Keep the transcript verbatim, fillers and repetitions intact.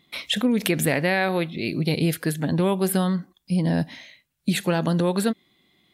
És akkor úgy képzeld el, hogy ugye évközben dolgozom, én iskolában dolgozom,